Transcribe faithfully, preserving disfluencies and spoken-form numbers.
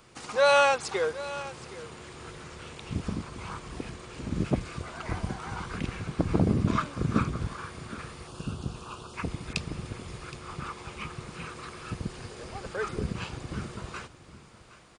No, I'm scared. No, I'm scared. I'm not afraid of you.